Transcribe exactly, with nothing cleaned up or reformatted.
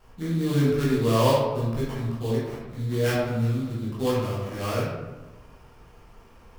We knew him pretty well from pitching point in the afternoons of the courthouse yard.